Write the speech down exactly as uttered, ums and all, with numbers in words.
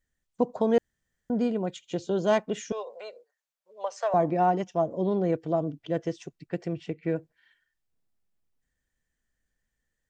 Çok konuya değilim açıkçası. Özellikle şu bir masa var, bir alet var. Onunla yapılan bir pilates çok dikkatimi çekiyor.